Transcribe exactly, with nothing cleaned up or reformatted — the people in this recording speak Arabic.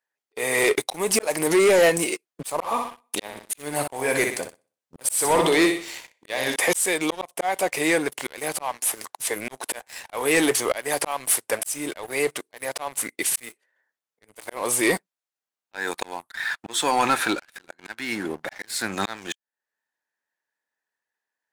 آه، الكوميديا الأجنبية يعني بصراحة يعني في منها قوية جدا، بس برضه إيه، يعني تحس اللغة بتاعتك هي اللي بتبقى ليها طعم في ال- في النكتة، أو هي اللي بتبقى ليها طعم في التمثيل، أو هي بتبقى ليها طعم في الإفيه. أنت فاهم قصدي إيه؟ ايوه طبعا. بص هو انا في, ال- في الاجنبي بحس ان انا مش